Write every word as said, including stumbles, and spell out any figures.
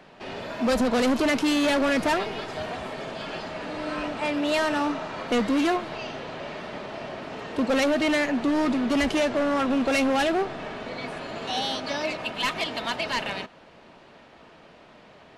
¿Vuestro colegio tiene aquí algún stand? El mío no. ¿El tuyo? ¿Tu colegio tiene, tú, tú tienes aquí algún colegio o algo? Eh, yo... En clase el tomate y barra, ¿verdad?